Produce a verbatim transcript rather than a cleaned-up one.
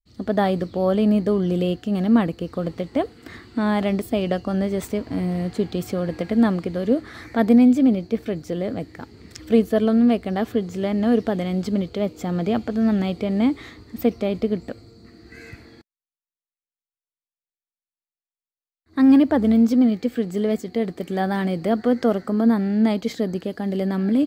അപ്പോൾ ദാ ഇതുപോലെ ഇനി ഇത് ഉള്ളിലേക്ക് ഇങ്ങനെ മടക്കി കൊടുത്തിട്ട് രണ്ട് സൈഡൊക്കെ ഒന്ന് ജസ്റ്റ് ചുറ്റിച്ച് കൊടുത്തിട്ട് നമുക്കിതൊരു പതിനഞ്ച് മിനിറ്റ് ഫ്രിഡ്ജിൽ വെക്കാം. ഫ്രീസറിലൊന്നും വെക്കണ്ട, ഫ്രിഡ്ജിൽ തന്നെ ഒരു പതിനഞ്ച് മിനിറ്റ് വെച്ചാൽ മതി. അപ്പോൾ അത് നന്നായിട്ട് തന്നെ സെറ്റായിട്ട് കിട്ടും. അങ്ങനെ പതിനഞ്ച് മിനിറ്റ് ഫ്രിഡ്ജിൽ വെച്ചിട്ട് എടുത്തിട്ടുള്ളതാണിത്. അപ്പോൾ തുറക്കുമ്പോൾ നന്നായിട്ട് ശ്രദ്ധിക്കുക. കണ്ടില്ലേ, നമ്മൾ